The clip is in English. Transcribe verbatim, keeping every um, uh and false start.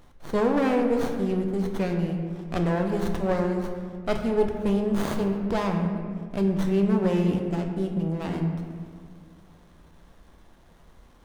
So weary was he with his journey and all his toils that he would fain sink down and dream away in that evening land.